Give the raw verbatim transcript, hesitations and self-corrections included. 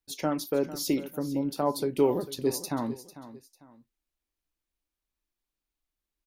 transferred the seat from Montalto Doro to this town.